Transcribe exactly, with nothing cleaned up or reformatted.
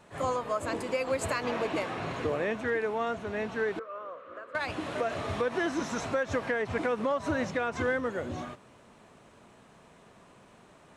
All of us, and today we're standing with them. So an injury to once, an injury to all. That's right. But, but this is a special case because most of these guys are immigrants.